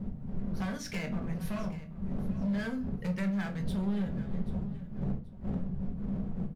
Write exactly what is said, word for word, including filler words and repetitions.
redskaber, man får med den her metode.